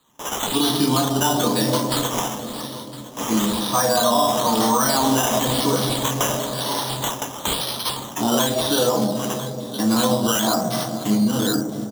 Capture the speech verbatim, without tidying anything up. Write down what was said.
Bluetooth like that, okay. You tie that off around that switch. Like so, and I will grab another